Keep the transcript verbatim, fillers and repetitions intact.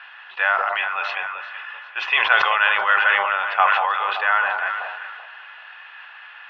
Yeah, I mean, listen, this team's not going anywhere if anyone in the top four goes down, and